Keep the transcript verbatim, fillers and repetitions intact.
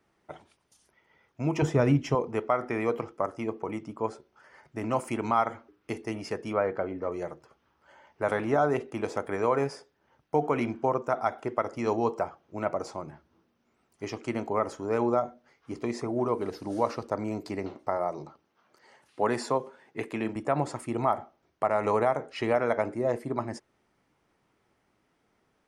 Mucho se ha dicho de parte de otros partidos políticos de no firmar esta iniciativa de cabildo abierto. La realidad es que a los acreedores poco le importa a qué partido vota una persona. Ellos quieren cobrar su deuda y estoy seguro que los uruguayos también quieren pagarla. Por eso es que lo invitamos a firmar para lograr llegar a la cantidad de firmas necesarias.